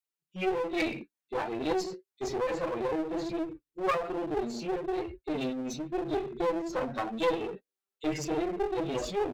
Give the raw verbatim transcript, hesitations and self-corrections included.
y donde la gerencia que se va a desarrollar entre el cuatro de diciembre en el municipio de Don Santander. Excelente mediación.